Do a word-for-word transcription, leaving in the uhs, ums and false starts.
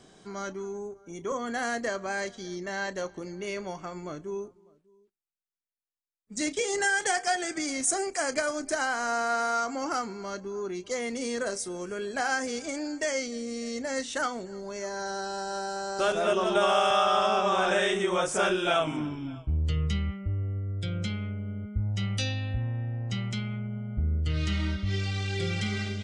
Muhammadu, idona da bakina da kunne Muhammadu, jikina da kalbi sun kagauta Muhammadu, rike ni Rasulullahi indai na shan wuya. Sallallahu alaihi wasallam.